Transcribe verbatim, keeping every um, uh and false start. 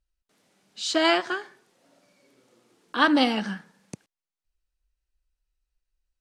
Cher, amer.